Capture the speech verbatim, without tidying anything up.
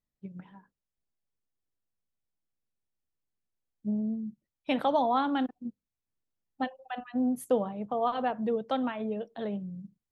อยู่ไหมคะอืมเห็นเขาบอกว่ามันมันมันมันสวยเพราะว่าแบบดูต้นไม้เยอะอะไรอย่างนี้